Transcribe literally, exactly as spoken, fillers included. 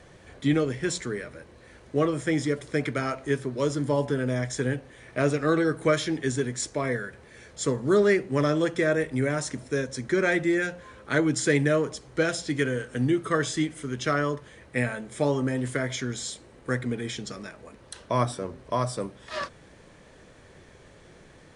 Do you know the history of it? One of the things you have to think about, if it was involved in an accident, as an earlier question, is it expired? So really, when I look at it and you ask if that's a good idea, I would say no. It's best to get a, a new car seat for the child and follow the manufacturer's recommendations on that one. Awesome, awesome.